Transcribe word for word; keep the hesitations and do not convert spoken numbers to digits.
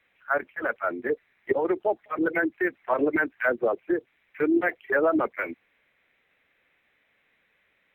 Erkel Efendi, Avrupa Parlamenti Parlament Erzası Tırnak Kelam Efendi.